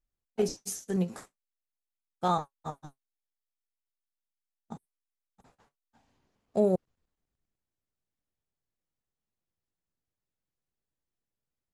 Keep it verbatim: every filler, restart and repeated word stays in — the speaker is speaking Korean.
있으니까 어